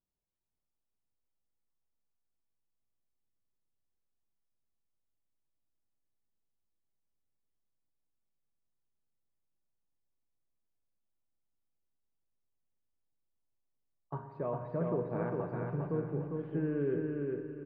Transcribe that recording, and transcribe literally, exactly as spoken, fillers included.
啊，小小手牌好像听说过，是